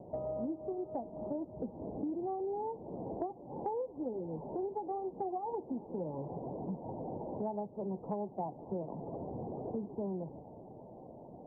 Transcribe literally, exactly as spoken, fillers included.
You think that Kate is cheating on you? That's crazy. Things are going so well with you two. Yeah, that's what Nicole thought, too. She's saying this.